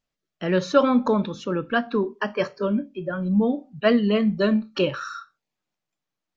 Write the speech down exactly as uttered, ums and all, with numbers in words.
Elle se rencontre sur le plateau Atherton et dans les monts Bellenden Keer.